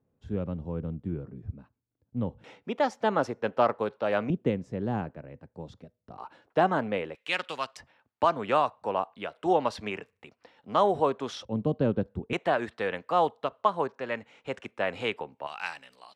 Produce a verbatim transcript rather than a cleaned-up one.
syövänhoidon työryhmä. No, mitäs tämä sitten tarkoittaa ja miten se lääkäreitä koskettaa? Tämän meille kertovat Panu Jaakkola ja Tuomas Mirtti. Nauhoitus on toteutettu etäyhteyden kautta. Pahoittelen hetkittäin heikompaa äänenlaatua.